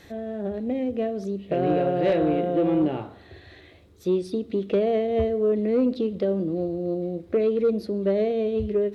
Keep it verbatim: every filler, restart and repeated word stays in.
Sisi piqueu, não te dão, no peiro em sumbeiro.